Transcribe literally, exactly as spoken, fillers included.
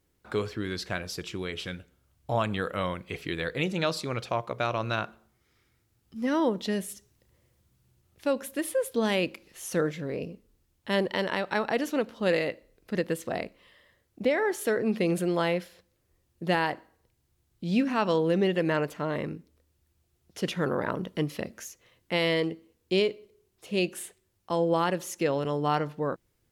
go through this kind of situation on your own if you're there. Anything else you want to talk about on that? No, just folks, this is like surgery. And and I I just want to put it put it this way. There are certain things in life that you have a limited amount of time to turn around and fix. And it takes a lot of skill and a lot of work